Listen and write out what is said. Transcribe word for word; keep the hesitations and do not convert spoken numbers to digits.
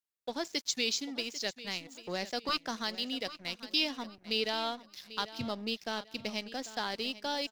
बहुत situation based रखना है इसको, ऐसा कोई कहानी नहीं रखना है, क्योंकि ये हम मेरा, आपकी मम्मी का, आपकी बहन का, सारे का एक